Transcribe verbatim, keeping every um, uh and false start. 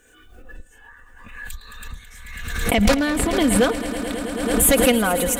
Abramanson is the second largest.